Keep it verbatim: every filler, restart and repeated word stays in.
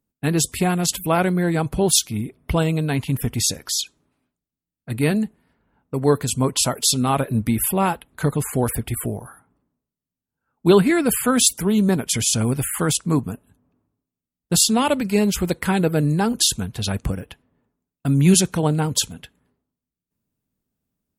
and as pianist Vladimir Yampolsky, playing in nineteen fifty-six. Again, the work is Mozart's Sonata in B-flat, Köchel four fifty-four. We'll hear the first three minutes or so of the first movement. The sonata begins with a kind of announcement, as I put it, a musical announcement.